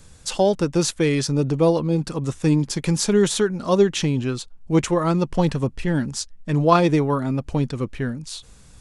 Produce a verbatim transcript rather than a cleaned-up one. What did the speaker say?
Let's halt at this phase in the development of the thing to consider certain other changes which were on the point of appearance, and why they were on the point of appearance.